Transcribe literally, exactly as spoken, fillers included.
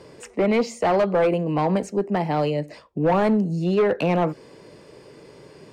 Finished celebrating Moments with Mahelia's one year anniversary.